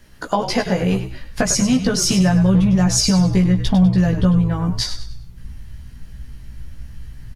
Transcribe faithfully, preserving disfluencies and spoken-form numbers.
altérée facilite aussi la modulation vers le ton de la dominante.